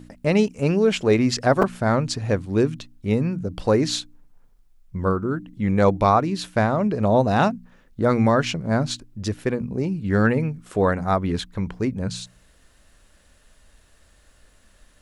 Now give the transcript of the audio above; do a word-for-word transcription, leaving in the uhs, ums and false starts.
any English ladies ever found to have lived in the place murdered? You know, bodies found and all that? Young Marsham asked, diffidently, yearning for an obvious completeness.